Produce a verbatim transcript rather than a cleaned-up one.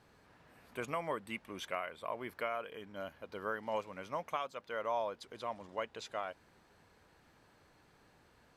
There's no more deep blue skies. All we've got in uh, at the very most, when there's no clouds up there at all, it's, it's almost white to sky.